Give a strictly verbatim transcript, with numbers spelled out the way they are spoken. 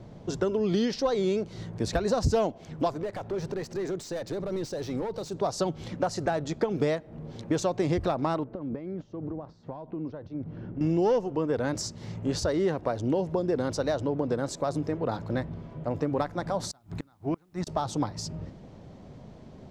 Dando lixo aí, hein? Fiscalização. nove seis um quatro, três três oito sete. Vem para mim, Serginho. Outra situação da cidade de Cambé. O pessoal tem reclamado também sobre o asfalto no Jardim Novo Bandeirantes. Isso aí, rapaz, Novo Bandeirantes. Aliás, Novo Bandeirantes quase não tem buraco, né? Então não tem buraco na calçada, porque na rua não tem espaço mais.